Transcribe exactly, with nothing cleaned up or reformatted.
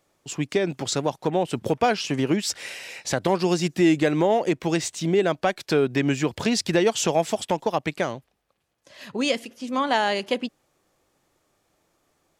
ce week-end pour savoir comment se propage ce virus, sa dangerosité également, et pour estimer l'impact des mesures prises, qui d'ailleurs se renforcent encore à Pékin. Oui, effectivement, la capitale